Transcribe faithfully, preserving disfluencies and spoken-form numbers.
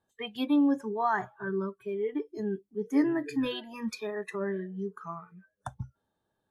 beginning with Y, are located in within the Canadian territory of Yukon.